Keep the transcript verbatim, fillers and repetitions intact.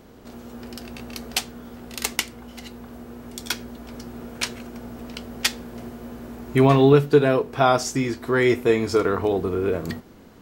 You want to lift it out past these gray things that are holding it in.